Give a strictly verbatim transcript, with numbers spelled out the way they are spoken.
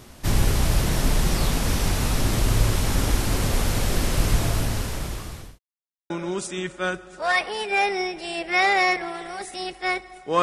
نسفت وإذا الجبال نسفت